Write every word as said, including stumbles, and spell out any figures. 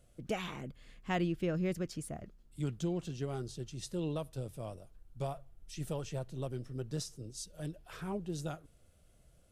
Dad, how do you feel? Here's what she said. Your daughter, Joanne, said she still loved her father, but she felt she had to love him from a distance. And how does that